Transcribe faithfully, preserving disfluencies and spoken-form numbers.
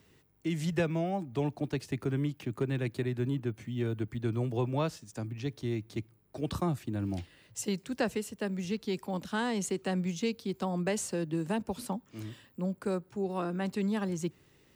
Évidemment, dans le contexte économique que connaît la Calédonie depuis, euh, depuis de nombreux mois, c'est un budget qui est, qui est contraint finalement. C'est tout à fait, c'est un budget qui est contraint et c'est un budget qui est en baisse de vingt pour cent. Mmh. Donc pour maintenir les équipes